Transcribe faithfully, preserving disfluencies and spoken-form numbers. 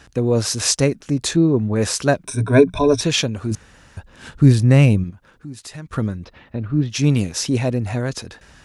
There was the stately tomb where slept the great politician whose, whose name, whose temperament, and whose genius he had inherited.